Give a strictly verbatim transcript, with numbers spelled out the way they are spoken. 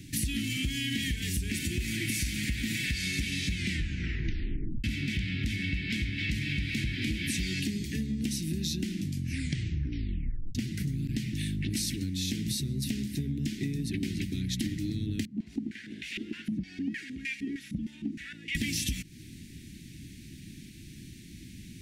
Sounds within my ears, it was a backstreet lullaby.